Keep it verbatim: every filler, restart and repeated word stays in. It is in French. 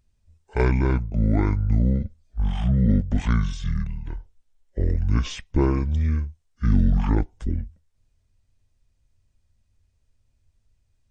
Alagoano joue au Brésil, en Espagne et au Japon.